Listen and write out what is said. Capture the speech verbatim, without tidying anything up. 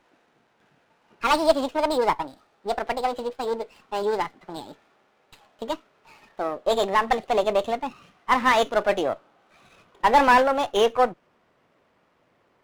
हालांकि ये फिजिक्स में कभी यूज आता नहीं है, ये प्रॉपर्टी कभी फिजिक्स में यूज यूज आ तक नहीं आई, ठीक है। तो एक एग्जांपल इस पे लेके देख लेते हैं। और हाँ, एक प्रॉपर्टी और, अगर मान लो मैं ए को